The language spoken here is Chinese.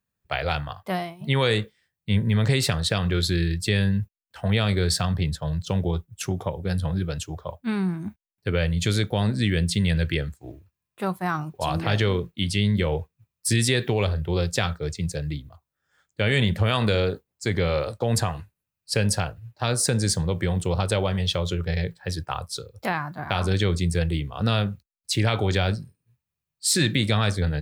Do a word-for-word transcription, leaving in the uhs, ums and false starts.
摆烂嘛。对，因为 你, 你们可以想象，就是今天同样一个商品从中国出口跟从日本出口，嗯，对不对？你就是光日元今年的贬幅就非常哇，它就已经有直接多了很多的价格竞争力嘛。对啊，因为你同样的这个工厂生产，它甚至什么都不用做，它在外面销售就可以开始打折。对啊，对啊，打折就有竞争力嘛。那其他国家势必刚开始可能